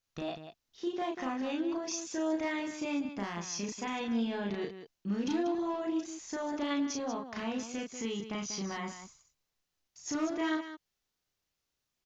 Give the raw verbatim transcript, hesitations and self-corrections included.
で、日高弁護士相談センター主催による無料法律相談所を開設いたします。相談